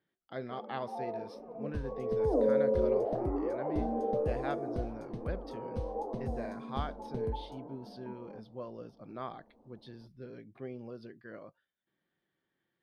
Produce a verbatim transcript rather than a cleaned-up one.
And I'll, I'll say this: one of the things that's kind of cut off from anime that happens in the webtoon is that Hatsu, Shibusu, as well as Anak, which is the green lizard girl.